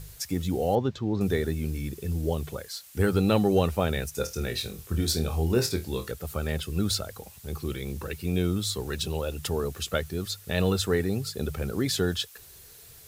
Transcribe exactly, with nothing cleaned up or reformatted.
This gives you all the tools and data you need in one place. They're the number one finance destination, producing a holistic look at the financial news cycle, including breaking news, original editorial perspectives, analyst ratings, independent research,